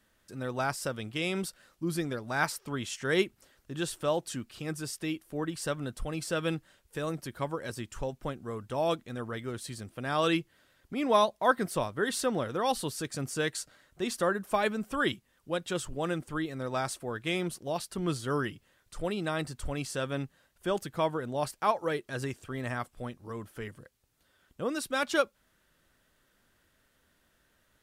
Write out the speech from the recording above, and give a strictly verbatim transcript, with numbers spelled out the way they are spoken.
in their last seven games, losing their last three straight. They just fell to Kansas State forty-seven to twenty-seven, failing to cover as a twelve-point road dog in their regular season finale. Meanwhile, Arkansas, very similar. They're also six and six. They started five and three, went just one and three in their last four games, lost to Missouri twenty-nine to twenty-seven, failed to cover and lost outright as a three and a half point road favorite. Now in this matchup,